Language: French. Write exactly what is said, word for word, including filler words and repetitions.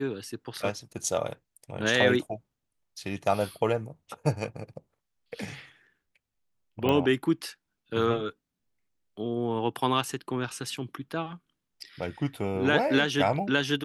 ouais, c'est pour Ouais, ça. c'est peut-être ça, ouais. Ouais, je Ouais, travaille oui. trop. C'est l'éternel problème. Bon, Voilà. bah écoute, Mhm. euh, on reprendra cette conversation plus tard. Bah écoute, euh, Là, là, ouais, je, carrément. là, je